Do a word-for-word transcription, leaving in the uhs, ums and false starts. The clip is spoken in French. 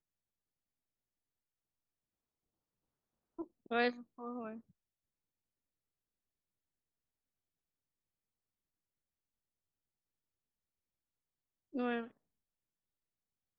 Ouais, je crois, ouais. Ouais.